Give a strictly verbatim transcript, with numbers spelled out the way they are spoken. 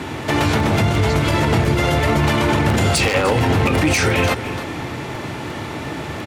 Tale of Betrayal.